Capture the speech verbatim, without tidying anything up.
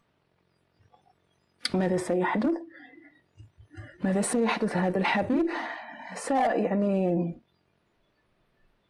ماذا سيحدث؟ ماذا سيحدث هذا الحبيب؟ س يعني